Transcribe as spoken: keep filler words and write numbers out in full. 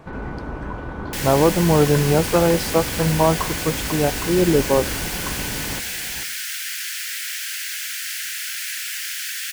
مواد مورد نیاز برای ساخت مارک پشت یقه لباس